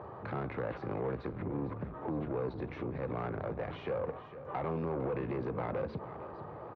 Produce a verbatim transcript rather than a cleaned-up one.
contracts in order to prove who was the true headliner of that show. I don't know what it is about us,